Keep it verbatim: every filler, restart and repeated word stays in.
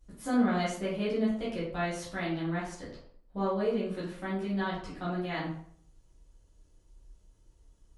At sunrise they hid in a thicket by a spring and rested, while waiting for the friendly night to come again.